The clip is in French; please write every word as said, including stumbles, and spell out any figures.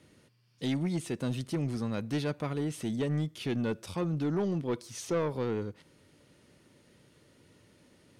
Et oui, cet invité, on vous en a déjà parlé, c'est Yannick, notre homme de l'ombre, qui sort euh,